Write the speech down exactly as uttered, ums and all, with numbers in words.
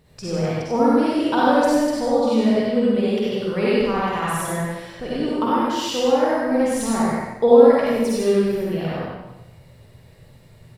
do it. Or maybe others have told you that you would make a great podcaster, but you aren't sure where to start or if it's really for you.